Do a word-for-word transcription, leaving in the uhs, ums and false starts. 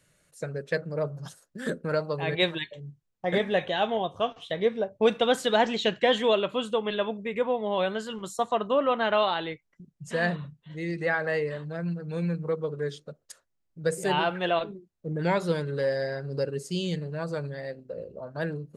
سندوتشات مربى. مربى من هجيب لك غير. هجيب لك يا عم، ما تخافش، هجيب لك، وانت بس بهات لي شات كاجو ولا فستق من اللي ابوك بيجيبهم وهو نازل من السفر دول، وانا هروق عليك. سهل، دي دي عليا. المهم المهم المربى بالقشطه. بس يا ال- عم لو ان معظم المدرسين ومعظم ال- العمال